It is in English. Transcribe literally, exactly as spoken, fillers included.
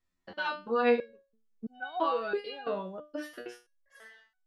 That boy, no, ew.